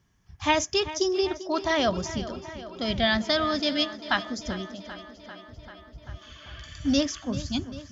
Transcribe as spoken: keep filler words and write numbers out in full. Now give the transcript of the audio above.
হ্যাস্টেড চিংড়ির কোথায় অবস্থিত? তো এটার আনসার হয়ে যাবে পাকস্থলীতে। Next question,